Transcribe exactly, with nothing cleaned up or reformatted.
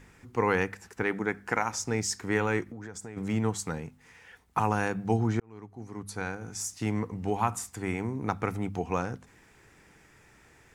projekt, který bude krásnej, skvělej, úžasnej, výnosnej. Ale bohužel ruku v ruce s tím bohatstvím na první pohled